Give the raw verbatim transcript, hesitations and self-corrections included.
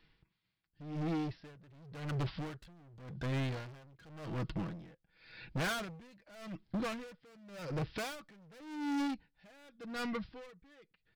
He, he said that he's done it before too, but they uh, haven't come up with one yet. Now the big, um, we're gonna hear from uh, the Falcons. They had the number four pick